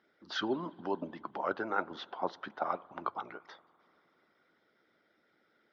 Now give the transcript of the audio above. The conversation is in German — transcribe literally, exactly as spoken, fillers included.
Zur Revolution wurden die Gebäude in ein Hospital umgewandelt.